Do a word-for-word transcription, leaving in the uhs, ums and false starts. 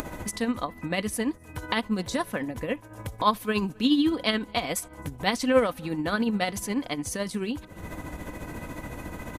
System of Medicine at Muzaffarnagar, offering B U M S, Bachelor of Unani Medicine and Surgery,